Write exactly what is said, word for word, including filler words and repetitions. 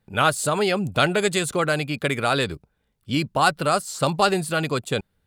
నా సమయం దండగ చేసుకోడానికి ఇక్కడికి రాలేదు! ఈ పాత్ర సంపాదించడానికి వచ్చాను.